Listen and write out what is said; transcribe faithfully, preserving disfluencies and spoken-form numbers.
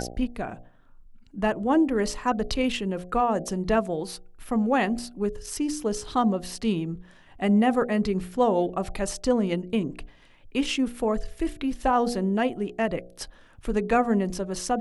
Spica, that wondrous habitation of gods and devils, from whence, with ceaseless hum of steam and never-ending flow of Castilian ink, issue forth fifty thousand nightly edicts for the governance of a subject